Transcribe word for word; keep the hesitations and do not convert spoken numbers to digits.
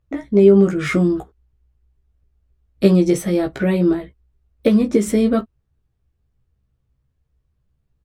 n'ey'omu rujungu, enyegyesa ya primary, enyegyesa ei ba